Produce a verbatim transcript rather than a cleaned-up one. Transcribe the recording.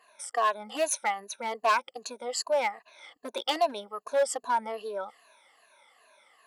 Scott and his friends ran back into their square, but the enemy were close upon their heels.